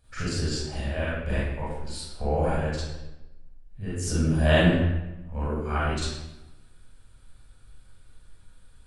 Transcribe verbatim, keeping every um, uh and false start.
Chris's hair back of his forehead. It's a man, all right.